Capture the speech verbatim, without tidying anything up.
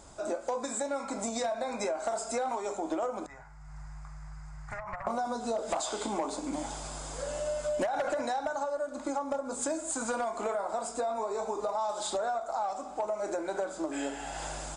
وبالذنب كديان ننديا خرستيان ويخود الأرمديا كنا مديا باشك كم مولسنيا نعم كان نعم هذا رد في خمر مسجد سزنا كلنا خرستيان ويخود لهذا الشريعة عادب ولا مدن ندرس مبيا